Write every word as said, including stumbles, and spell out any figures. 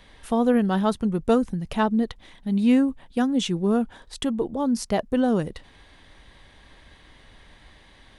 Father and my husband were both in the cabinet, and you, young as you were, stood but one step below it.